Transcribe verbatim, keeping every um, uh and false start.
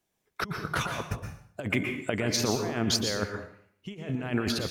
Cooper Kupp against the Rams there, he had nine receptions.